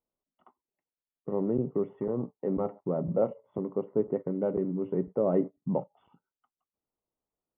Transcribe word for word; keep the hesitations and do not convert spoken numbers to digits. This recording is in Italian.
Romain Grosjean e Mark Webber sono costretti a cambiare il musetto ai "box".